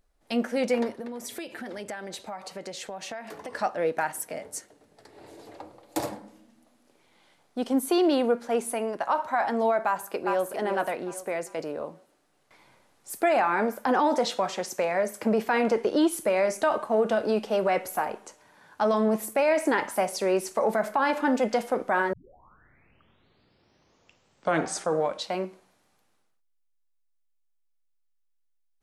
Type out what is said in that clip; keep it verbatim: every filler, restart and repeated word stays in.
including the most frequently damaged part of a dishwasher, the cutlery basket. You can see me replacing the upper and lower basket wheels basket in wheels another eSpares video. Spray arms and all dishwasher spares can be found at the e spares dot co dot U K website, along with spares and accessories for over five hundred different brands. Thanks for watching.